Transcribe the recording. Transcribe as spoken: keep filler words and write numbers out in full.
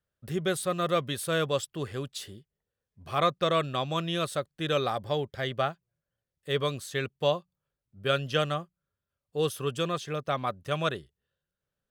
ଅଧିବେଶନର ବିଷୟବସ୍ତୁ ହେଉଛି ଭାରତର ନମନୀୟ ଶକ୍ତିର ଲାଭ ଉଠାଇବା ଏବଂ ଶିଳ୍ପ, ବ୍ୟଞ୍ଜନ ଓ ସୃଜନଶୀଳତା ମାଧ୍ୟମରେ